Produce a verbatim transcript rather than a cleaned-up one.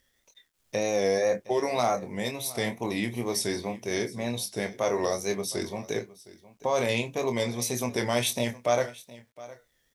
É, por um lado, menos tempo livre vocês vão ter, menos tempo para o lazer vocês vão ter. Porém, pelo menos vocês vão ter mais tempo para